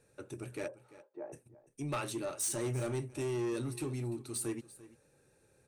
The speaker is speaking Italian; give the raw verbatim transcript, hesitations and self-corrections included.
perché immagina, sei veramente all'ultimo minuto, stai